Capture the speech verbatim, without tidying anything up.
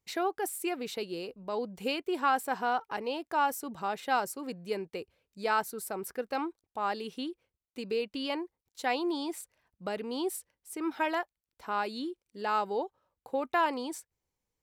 अशोकस्य विषये बौद्धेतिहासः अनेकासु भाषासु विद्यन्ते, यासु संस्कृतं, पालिः, Tibetan, Chinese, Burmese, Sinhala, Thai, लावो, खोटानीस्